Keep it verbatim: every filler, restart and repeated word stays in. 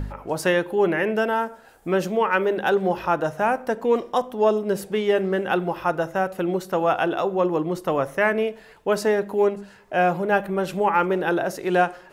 وسيكون عندنا مجموعة من المحادثات تكون أطول نسبيا من المحادثات في المستوى الأول والمستوى الثاني، وسيكون هناك مجموعة من الأسئلة